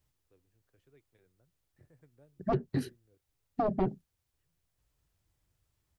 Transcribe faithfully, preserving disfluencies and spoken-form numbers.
Tabii bizim Kaş'a da gitmedim ben. Ben bilmiyorum.